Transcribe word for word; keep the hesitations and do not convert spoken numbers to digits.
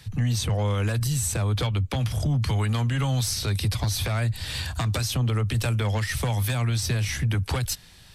Nuit sur l'A dix à hauteur de Pamproux pour une ambulance qui transférait un patient de l'hôpital de Rochefort vers le C H U de Poitiers.